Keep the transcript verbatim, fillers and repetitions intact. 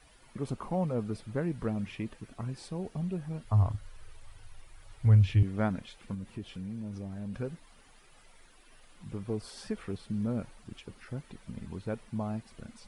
It was a corner of this very brown sheet that I saw under her arm when she vanished from the kitchen as I entered. The vociferous mirth which attracted me was at my expense.